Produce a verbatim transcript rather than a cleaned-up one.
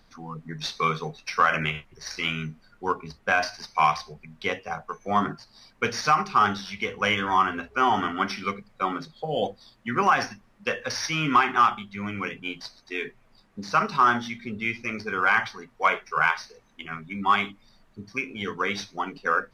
tool at your disposal to try to make the scene work as best as possible to get that performance. But sometimes as you get later on in the film, and once you look at the film as a whole, you realize that, that a scene might not be doing what it needs to do. And sometimes you can do things that are actually quite drastic. You know, you might completely erase one character